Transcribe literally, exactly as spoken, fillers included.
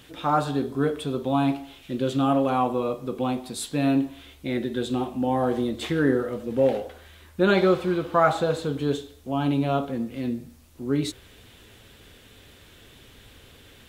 positive grip to the blank and does not allow the, the blank to spin, and it does not mar the interior of the bowl. Then I go through the process of just lining up and, and re